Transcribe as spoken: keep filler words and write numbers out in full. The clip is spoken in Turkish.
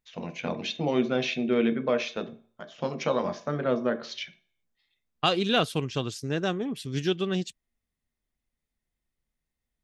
sonuç almıştım. O yüzden şimdi öyle bir başladım. Hani sonuç alamazsam biraz daha kısacağım. Ha, illa sonuç alırsın. Neden biliyor musun? Vücuduna hiç